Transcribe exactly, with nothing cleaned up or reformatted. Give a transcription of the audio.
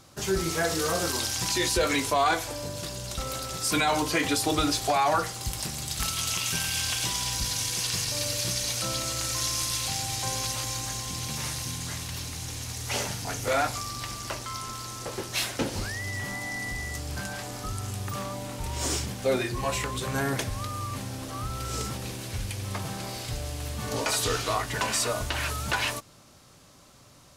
How much do you have your other one? two seventy-five. So now we'll take just a little bit of this flour. Like that. Throw these mushrooms in there. Let's start doctoring this up.